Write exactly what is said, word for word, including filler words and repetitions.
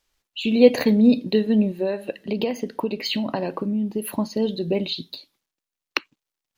Juliette Rémy, devenue veuve, légua cette collection à la Communauté française de Belgique.